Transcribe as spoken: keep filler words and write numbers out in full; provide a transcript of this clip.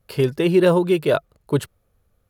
खेलते ही रहोगे क्या कुछ?